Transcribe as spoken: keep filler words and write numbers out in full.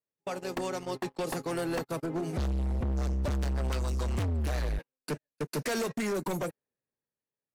Par de boramos y cosas con el escape boom. Que, que, que lo pido, compa.